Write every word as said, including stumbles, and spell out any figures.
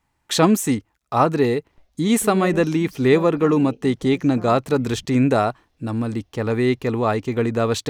ಕ್ಷಮ್ಸಿ, ಆದ್ರೆ ಈ ಸಮಯ್ದಲ್ಲಿ ಫ್ಲೇವರ್ಗಳು ಮತ್ತೆ ಕೇಕ್ನ ಗಾತ್ರದ್ ದೃಷ್ಟಿಯಿಂದ ನಮ್ಮಲ್ಲಿ ಕೆಲ್ವೇ ಕೆಲ್ವು ಆಯ್ಕೆಗಳಿದಾವಷ್ಟೇ.